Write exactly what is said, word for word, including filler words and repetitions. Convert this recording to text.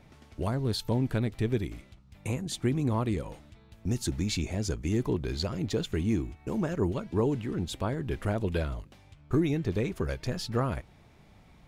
wireless phone connectivity, and streaming audio. Mitsubishi has a vehicle designed just for you, no matter what road you're inspired to travel down. Hurry in today for a test drive.